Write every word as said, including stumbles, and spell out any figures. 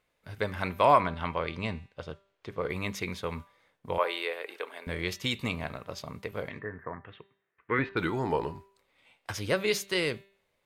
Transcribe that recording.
vem han var, men han var ingen, alltså det var ju ingenting som var i, i de här nöjestidningarna eller sånt. Det var ju inte en sån person. Vad visste du om honom? Alltså jag visste